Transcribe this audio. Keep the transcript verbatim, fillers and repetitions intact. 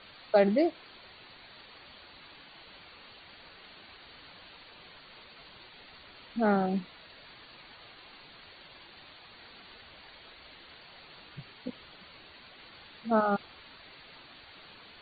कर दे। हाँ हाँ